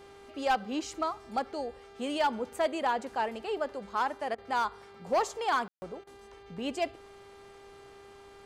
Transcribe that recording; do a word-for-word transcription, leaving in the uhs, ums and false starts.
ಬಿಜೆಪಿಯ ಭೀಷ್ಮ ಮತ್ತು ಹಿರಿಯ ಮುತ್ಸದ್ದಿ ರಾಜಕಾರಣಿಗೆ ಇವತ್ತು ಭಾರತ ರತ್ನ ಘೋಷಣೆ ಆಗಿರುವುದು ಬಿಜೆಪಿ